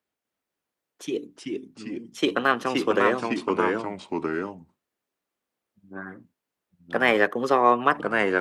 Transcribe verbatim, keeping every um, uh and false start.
Chị chị Chị chị có nằm trong chị số có đấy nằm không? trong Chị số có đấy nằm không? trong số đấy không? Đấy. Cái này là cũng do mắt Cái này là